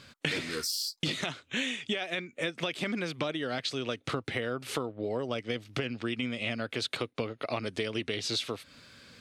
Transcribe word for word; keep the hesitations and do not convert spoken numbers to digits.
in this. Yeah, yeah, and it, like him and his buddy are actually like prepared for war. Like they've been reading the Anarchist Cookbook on a daily basis for